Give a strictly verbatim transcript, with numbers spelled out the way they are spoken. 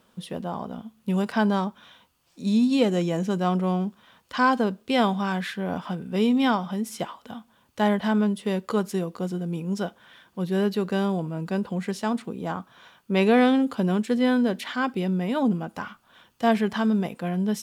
学到的。你会看到一页的颜色当中，它的变化是很微妙很小的，但是它们却各自有各自的名字。我觉得就跟我们跟同事相处一样，每个人可能之间的差别没有那么大，但是他们每个人的